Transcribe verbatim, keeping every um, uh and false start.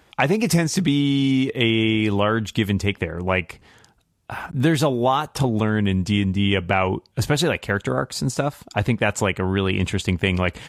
I think it tends to be a large give and take there. Like, there's a lot to learn in D and D about, especially like character arcs and stuff. I think that's like a really interesting thing. Like,